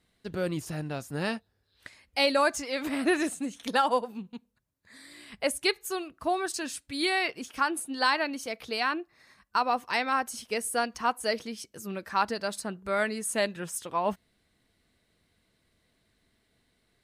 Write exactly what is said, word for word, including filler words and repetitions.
Bernie Sanders, ne? Ey, Leute, ihr werdet es nicht glauben. Es gibt so ein komisches Spiel, ich kann es leider nicht erklären, aber auf einmal hatte ich gestern tatsächlich so eine Karte, da stand Bernie Sanders drauf.